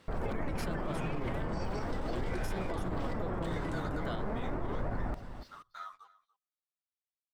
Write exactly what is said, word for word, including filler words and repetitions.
पॉलिटिक्सांपासून पॉलिटिक्सांपासून